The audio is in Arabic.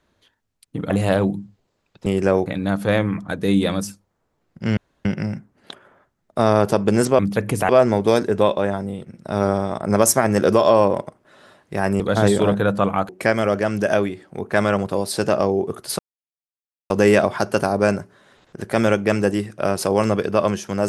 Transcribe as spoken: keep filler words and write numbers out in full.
يبقى ليها قوي. يعني لو كأنها فاهم عادية مثلا. م- م- م. آه طب بالنسبة متركز على بقى لموضوع الإضاءة، يعني آه أنا بسمع إن الإضاءة يعني متبقاش أيوة الصورة أيوة، كده طالعة. كاميرا جامدة قوي وكاميرا متوسطة أو اقتصادية أو حتى تعبانة. الكاميرا الجامدة دي آه صورنا بإضاءة مش مناسبة